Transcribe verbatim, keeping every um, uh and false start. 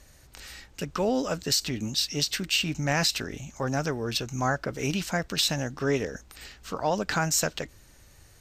The goal of the students is to achieve mastery, or in other words, a mark of eighty-five percent or greater for all the concept